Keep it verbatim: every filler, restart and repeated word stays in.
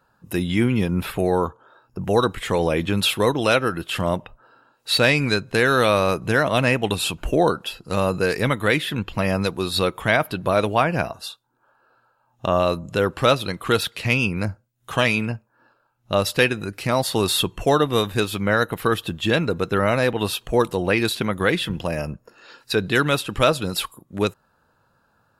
the union for the Border Patrol agents wrote a letter to Trump saying that they're uh, they're unable to support uh, the immigration plan that was uh, crafted by the White House. Uh, their president, Chris Kane, Crane, uh, stated that the council is supportive of his America First agenda, but they're unable to support the latest immigration plan. Said, "Dear Mister President, with